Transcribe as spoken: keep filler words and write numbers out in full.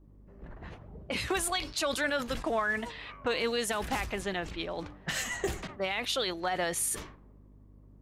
It was like Children of the Corn, but it was alpacas in a field. They actually let us